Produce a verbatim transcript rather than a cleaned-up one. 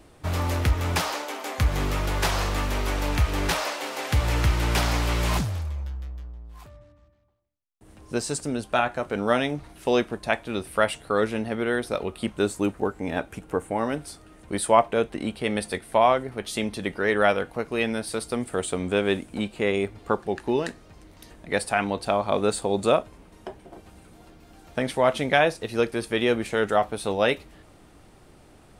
The system is back up and running, fully protected with fresh corrosion inhibitors that will keep this loop working at peak performance. We swapped out the E K Mystic Fog, which seemed to degrade rather quickly in this system, for some Vivid E K Purple Coolant. I guess time will tell how this holds up. Thanks for watching, guys. If you like this video, be sure to drop us a like.